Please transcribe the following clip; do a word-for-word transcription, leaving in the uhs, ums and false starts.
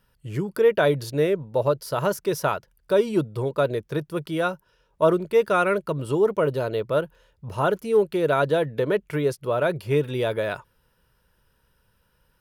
Eucratides ने, बहुत साहस के साथ, कई युद्धों का नेतृत्व किया, और उनके कारण कमज़ोर पड़ जाने पर, भारतीयों के राजा डेमेट्रियस द्वारा घेर लिया गया।